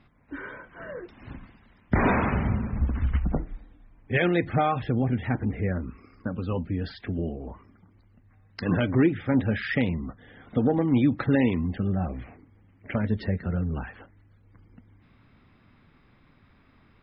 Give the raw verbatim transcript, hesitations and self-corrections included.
The only part of what had happened here that was obvious to all. In her grief and her shame, the woman you claim to love tried to take her own life.